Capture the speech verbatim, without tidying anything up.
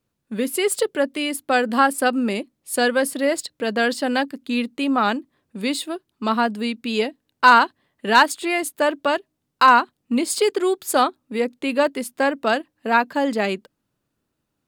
विशिष्ट प्रतिस्पर्धासभमे सर्वश्रेष्ठ प्रदर्शनक कीर्तिमान विश्व, महाद्वीपीय आ राष्ट्रीय स्तर पर आ निश्चित रूपसँ व्यक्तिगत स्तर पर राखल जायत।